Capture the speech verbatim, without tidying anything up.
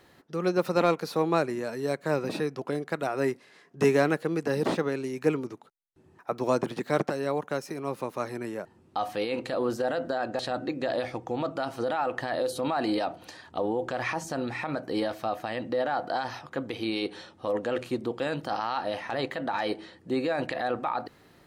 Dowladda Federaalka Soomaaliya ayaa ka hadashay duqeyn ka dhacday deegaano ka mid ah Hirshabelle iyo Galmudug. Cabduqaadir Jakarta ayaa warkaasi inoo faahfaahinaya. Afayeenka wasaaradda gaashaandhigga ee xukuumadda federaalka ee Soomaaliya Abuukar Xasan Maxamed ayaa faahfaahin dheeraad ah ka bixiyay howlgalkii duqeynta ah ee xalay ka dhacay deegaanka Eelbacad